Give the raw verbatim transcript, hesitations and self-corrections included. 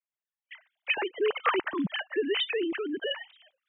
Try to make eye contact with the stranger on the bus.